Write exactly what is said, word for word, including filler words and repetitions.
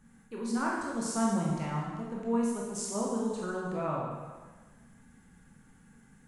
It was not until the sun went down that the boys let the slow little turtle go.